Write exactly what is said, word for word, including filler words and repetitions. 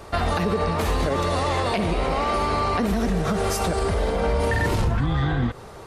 I would not hurt anyone. I'm not a monster.